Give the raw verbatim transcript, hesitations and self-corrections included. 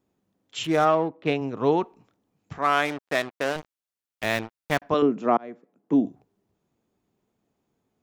Cheow Keng Road, Prime Centre, and Keppel Drive two.